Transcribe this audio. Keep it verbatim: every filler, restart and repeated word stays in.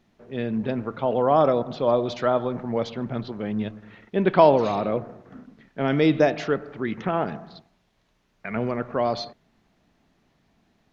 in Denver, Colorado, and so I was traveling from western Pennsylvania into Colorado, and I made that trip three times. And I went across